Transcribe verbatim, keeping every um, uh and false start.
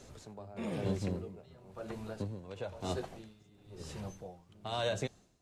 persembahan mm-hmm. sebelum yang paling last mm-hmm. konsert di Singapura. Ah ya, Sing-